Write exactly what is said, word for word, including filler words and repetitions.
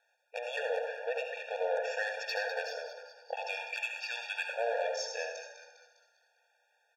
And you know, many people are afraid of terrorism, although it can kill them in a car accident.